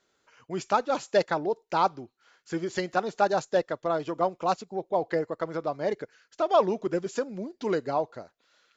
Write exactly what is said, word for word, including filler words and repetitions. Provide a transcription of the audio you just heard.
Um estádio Azteca lotado. Se você entrar no estádio Azteca para jogar um clássico qualquer com a camisa do América, você tá maluco, deve ser muito legal, cara.